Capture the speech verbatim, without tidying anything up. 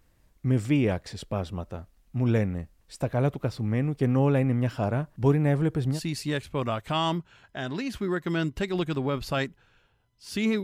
Με βία ξεσπάσματα. Μου λένε. Στα καλά του καθουμένου και ενώ όλα είναι μια χαρά, μπορεί να έβλεπες μια... C C expo dot com, and at least we recommend take a look at the website, see